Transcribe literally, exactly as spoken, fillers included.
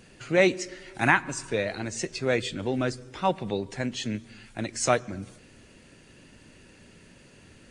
create an atmosphere and a situation of almost palpable tension and excitement.